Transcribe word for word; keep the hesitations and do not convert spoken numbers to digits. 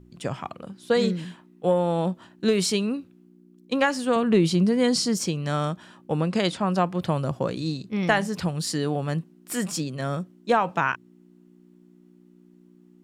就好了。所以我旅行应该是说旅行这件事情呢，我们可以创造不同的回忆、嗯、但是同时我们自己呢要把